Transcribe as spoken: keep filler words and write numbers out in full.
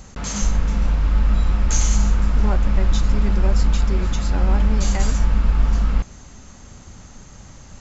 Вот опять четыре двадцать четыре часа в армии р